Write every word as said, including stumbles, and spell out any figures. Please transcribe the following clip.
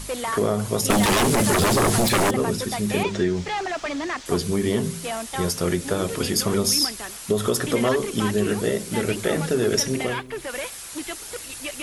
bastante bien, entonces ha funcionado, recientemente digo, pues muy bien, y hasta ahorita pues sí son las dos cosas que he tomado, y de, de repente, de vez en cuando